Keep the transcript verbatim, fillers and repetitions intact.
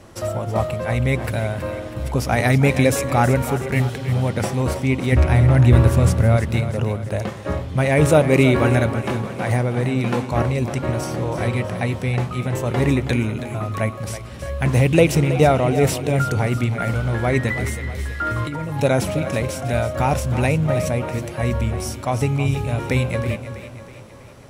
for walking. I make, uh, of course, I, I make less carbon footprint, move at a slow speed, yet I am not given the first priority in the road there. My eyes are very vulnerable too. I have a very low corneal thickness, so I get eye pain even for very little uh, brightness. And the headlights in India are always turned to high beam. I don't know why that is. Even if there are street lights, the cars blind my sight with high beams, causing me uh, pain every day.